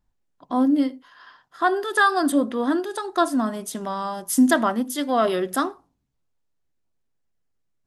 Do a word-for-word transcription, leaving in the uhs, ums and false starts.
아니, 한두 장은 저도 한두 장까진 아니지만, 진짜 많이 찍어야 열 장?